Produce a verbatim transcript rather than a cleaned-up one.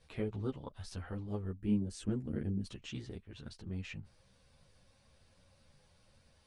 cared little as to her lover being a swindler in Mister Cheesacre's estimation.